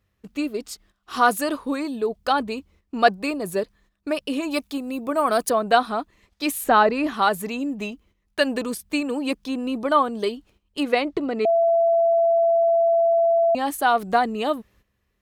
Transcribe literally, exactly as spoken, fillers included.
ਗਿਣਤੀ ਵਿੱਚ ਹਾਜ਼ਰ ਹੋਏ ਲੋਕਾਂ ਦੇ ਮੱਦੇਨਜ਼ਰ, ਮੈਂ ਇਹ ਯਕੀਨੀ ਬਣਾਉਣਾ ਚਾਹੁੰਦਾ ਹਾਂ ਕੀ ਸਾਰੇ ਹਾਜ਼ਰੀਨ ਦੀ ਤੰਦਰੁਸਤੀ ਨੂੰ ਯਕੀਨੀ ਬਣਾਉਣ ਲਈ ਇਵੈਂਟ ਮੈਨੇਜਰ ਦੀਆਂ ਸਾਵਧਾਨੀਆਂ